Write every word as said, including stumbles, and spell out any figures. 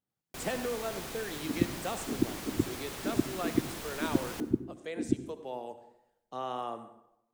ten to eleven thirty, you get Dustin Likens. So you get Dustin Likens for an hour of fantasy football. Um,